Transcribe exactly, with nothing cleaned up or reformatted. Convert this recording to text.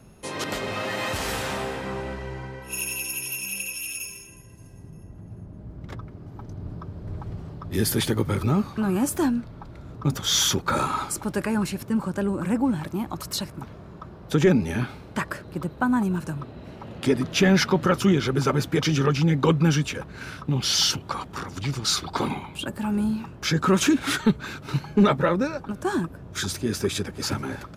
Jesteś tego pewna? No jestem. No to suka. Spotykają się w tym hotelu regularnie od trzech dni. Codziennie? Tak, kiedy pana nie ma w domu. Kiedy ciężko pracuję, żeby zabezpieczyć rodzinie godne życie. No suka, prawdziwa suka. Przykro mi. Przykro ci? Naprawdę? No tak. Wszystkie jesteście takie same.